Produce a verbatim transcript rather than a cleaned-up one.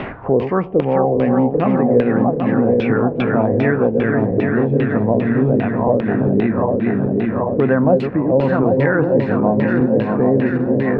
For first of all, when you come together in the church, I hear that there is divisions among you and altars and altars. For there must be also heresies among you that say